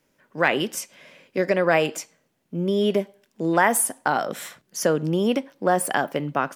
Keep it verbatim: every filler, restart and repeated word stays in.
right, you're going to write need less of. So need less of in box